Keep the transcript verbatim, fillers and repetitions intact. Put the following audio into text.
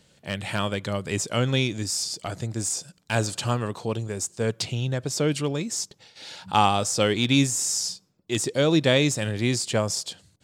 and how they go. It's only this, I think there's, as of time of recording, there's thirteen episodes released. Uh, so it is, it's early days and it is just